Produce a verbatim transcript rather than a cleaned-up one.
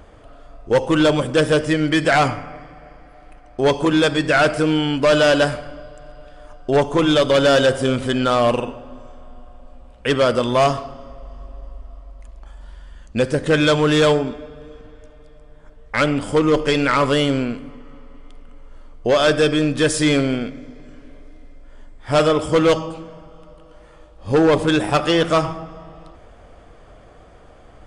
وكل محدثة بدعة وكل بدعة ضلالة وكل ضلالة في النار. عباد الله، نتكلم اليوم عن خلق عظيم وأدب جسيم. هذا الخلق هو في الحقيقة